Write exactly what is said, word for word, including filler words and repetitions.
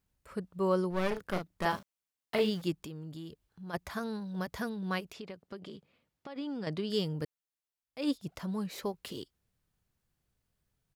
Football world ꯀꯞꯇ ꯑꯩꯒꯤ ꯇꯤꯝꯒꯤ ꯃꯊꯪ ꯃꯊꯪ ꯃꯥꯏꯊꯤꯔꯛꯄꯒꯤ ꯄꯔꯤꯡ ꯑꯗꯨ ꯌꯦꯡꯕꯗ ꯑꯩꯒꯤ ꯊꯝꯃꯣꯏ ꯁꯣꯛꯈꯤ ꯫